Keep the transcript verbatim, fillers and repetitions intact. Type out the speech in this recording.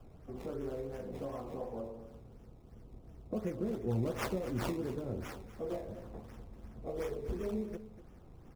It says that I so on and so forth. Okay, great. Well, let's start and see what it does. Okay. Okay, today